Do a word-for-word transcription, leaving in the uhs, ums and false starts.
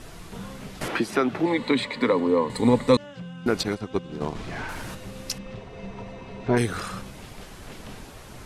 비싼 폭립도 시키더라고요. 돈 없다고 날 제가 샀거든요. 이야. 아이고.